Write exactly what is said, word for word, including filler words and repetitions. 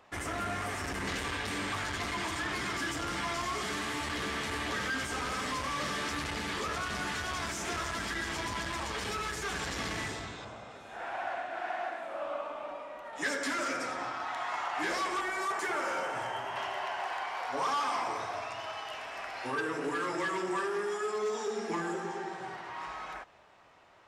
World, world, world, world, world.